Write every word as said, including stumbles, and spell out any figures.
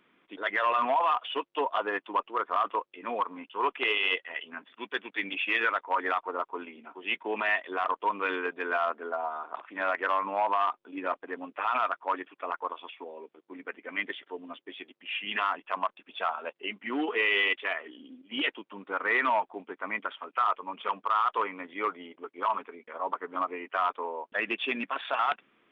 La Ghiarola Nuova sotto ha delle tubature tra l'altro enormi, solo che eh, innanzitutto è tutto in discesa e raccoglie l'acqua della collina, così come la rotonda del, della, della fine della Ghiarola Nuova, lì dalla Pedemontana, raccoglie tutta l'acqua da Sassuolo, per cui praticamente si forma una specie di piscina, diciamo, artificiale. E in più eh, cioè, lì è tutto un terreno completamente asfaltato, non c'è un prato in giro di due chilometri, che è roba che abbiamo ereditato dai decenni passati.